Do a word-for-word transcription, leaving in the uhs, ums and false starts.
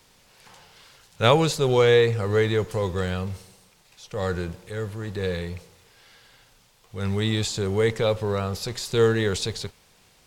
That was the way a radio program started every day when we used to wake up around six thirty or six o'clock